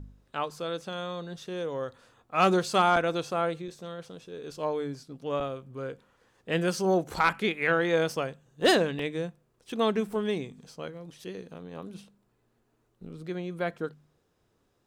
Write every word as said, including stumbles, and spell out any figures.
outside of town and shit, or other side, other side of Houston or some shit. It's always love. But in this little pocket area, it's like, yeah, nigga, what you gonna do for me? It's like, oh shit. I mean, I'm just, I'm just giving you back your